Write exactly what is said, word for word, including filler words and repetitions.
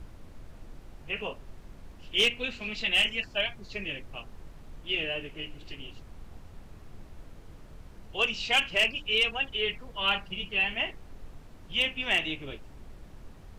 देखो एक कोई फंक्शन है, ये सारा क्वेश्चन दे रखा, ये है देखो एक क्वेश्चन ये, और शर्त है कि ए one A to are three क्या है, ये पी मैं देख भाई